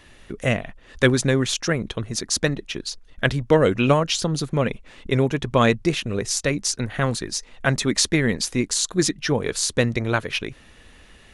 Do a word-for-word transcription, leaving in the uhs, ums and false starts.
heir, there was no restraint on his expenditures, and he borrowed large sums of money in order to buy additional estates and houses and to experience the exquisite joy of spending lavishly.